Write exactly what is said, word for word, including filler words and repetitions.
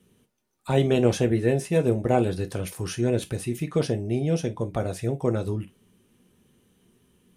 Hay menos evidencia de umbrales de transfusión específicos en niños en comparación con adultos.